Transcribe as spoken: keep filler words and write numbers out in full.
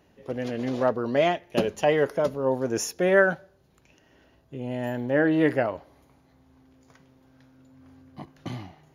Put in a new rubber mat, got a tire cover over the spare, and there you go.